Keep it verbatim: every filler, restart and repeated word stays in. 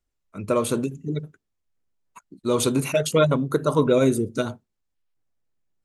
انت لو شديت حيلك لو شديت حيلك شويه ممكن تاخد جوائز وبتاع.